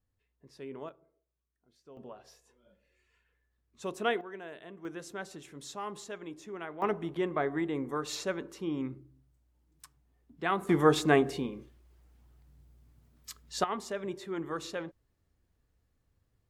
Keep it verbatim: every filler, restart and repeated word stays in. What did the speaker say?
and say, you know what? I'm still blessed. Amen. So tonight we're going to end with this message from Psalm seventy-two, and I want to begin by reading verse seventeen down through verse nineteen. Psalm seventy-two and verse seventeen.